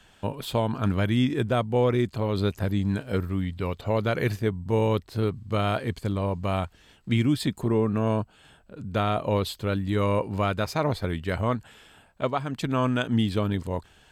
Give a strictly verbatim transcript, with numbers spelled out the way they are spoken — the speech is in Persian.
سام انوری درباره تازه ترین رویدادها در ارتباط به ابتلا به ویروس کرونا در استرالیا و در سراسر جهان و همچنان میزان واکسن